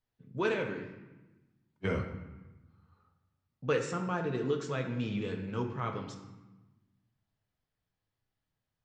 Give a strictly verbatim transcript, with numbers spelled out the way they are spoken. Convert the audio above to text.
whatever. Yeah. But somebody that looks like me, you have no problems